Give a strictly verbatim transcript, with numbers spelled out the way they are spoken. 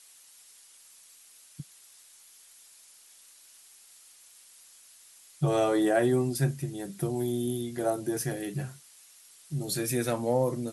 Todavía hay un sentimiento muy grande hacia ella. No sé si es amor, no